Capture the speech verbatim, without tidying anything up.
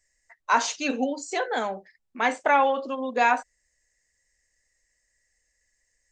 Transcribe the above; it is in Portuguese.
Acho que Rússia não, mas para outro lugar